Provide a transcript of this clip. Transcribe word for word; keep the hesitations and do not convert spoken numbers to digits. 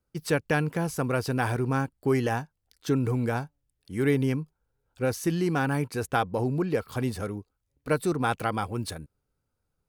यी चट्टानका संरचनाहरूमा कोइला, चुनढुङ्गा, युरेनियम र सिल्लिमानाइट जस्ता बहुमूल्य खनिजहरू प्रचुर मात्रामा हुन्छन्।